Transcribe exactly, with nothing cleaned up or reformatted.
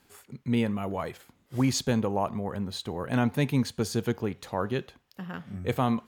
me and my wife, we spend a lot more in the store. And I'm thinking specifically Target. Uh-huh. Mm-hmm. If I'm